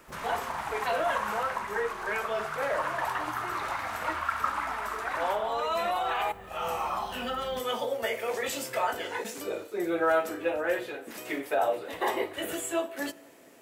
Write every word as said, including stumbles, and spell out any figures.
What? Because I'm not great grandma's bear. Oh, oh, the whole makeover is just gone. This thing's been around for generations. two thousand. This is so personal.